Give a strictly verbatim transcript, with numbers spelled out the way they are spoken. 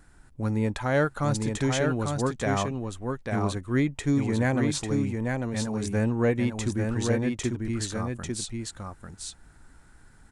When the entire Constitution, the entire was, worked out, was worked out, it was agreed to it unanimously, agreed to unanimously, and it was then ready to be presented to the Peace Conference.